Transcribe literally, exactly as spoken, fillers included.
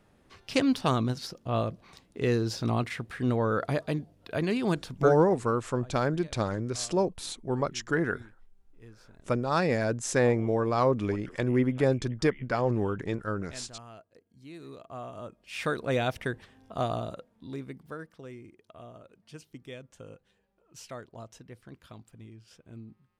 Kim Thomas uh, is an entrepreneur. I, I I know you went to Berkeley. Moreover, from time to time, the slopes were much greater. The naiad sang more loudly, and we began to dip downward in earnest. And, uh, you, uh, shortly after uh, leaving Berkeley, uh, just began to start lots of different companies and